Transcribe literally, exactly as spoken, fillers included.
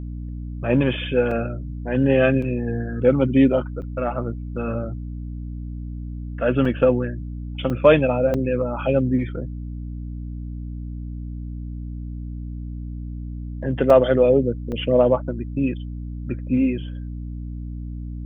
مع اني مش مع اني يعني ريال مدريد اكتر صراحه، بس كنت عايزهم يكسبوا يعني عشان الفاينل على الاقل يبقى حاجه نضيفه يعني. انت لعبه حلوه قوي، بس برشلونه لعبه احسن بكتير بكتير.